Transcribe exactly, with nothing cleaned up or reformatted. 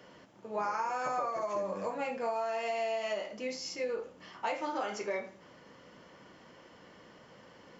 Wow. Oh my god. Do you so... Are you following her on Instagram?